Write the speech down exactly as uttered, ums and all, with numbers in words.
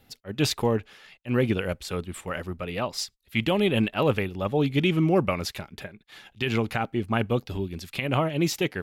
our Discord, and regular episodes before everybody else. If you donate at an elevated level, you get even more bonus content. A digital copy of my book, The Hooligans of Kandahar, and a sticker